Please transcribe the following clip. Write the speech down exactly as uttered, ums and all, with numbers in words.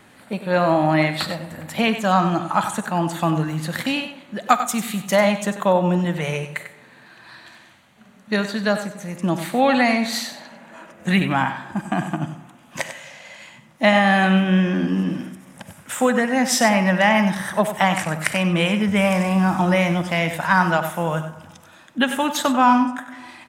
Ik wil even zeggen, het heet dan achterkant van de liturgie, de activiteiten komende week. Wilt u dat ik dit nog voorlees? Prima. um, voor de rest zijn er weinig, of eigenlijk geen mededelingen. Alleen nog even aandacht voor de voedselbank.